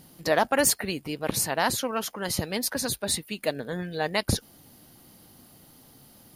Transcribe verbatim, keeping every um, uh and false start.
S'analitzarà per escrit i versarà sobre els coneixements que s'especifiquen en l'annex u.